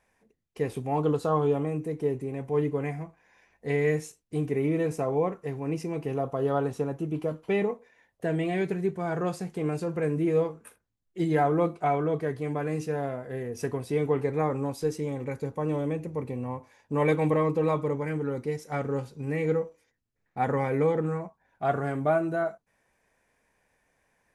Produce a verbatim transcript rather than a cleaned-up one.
que supongo que lo sabes obviamente, que tiene pollo y conejo. Es increíble en sabor, es buenísimo, que es la paella valenciana típica, pero también hay otros tipos de arroces que me han sorprendido y hablo, hablo que aquí en Valencia eh, se consigue en cualquier lado, no sé si en el resto de España obviamente, porque no, no lo he comprado en otro lado, pero por ejemplo lo que es arroz negro, arroz al horno, arroz en banda.